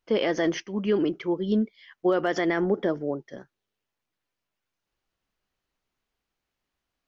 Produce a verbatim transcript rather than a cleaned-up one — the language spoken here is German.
er sein Studium in Turin, wo er bei seiner Mutter wohnte.